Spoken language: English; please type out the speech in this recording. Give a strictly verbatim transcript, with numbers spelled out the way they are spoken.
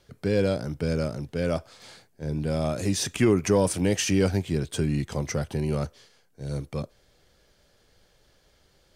better and better and better. And uh, he's secured a drive for next year. I think he had a two-year contract anyway. Uh, but